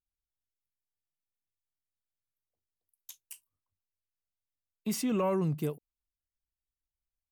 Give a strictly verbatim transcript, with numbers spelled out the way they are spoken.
isi ụlọ ọrụ nke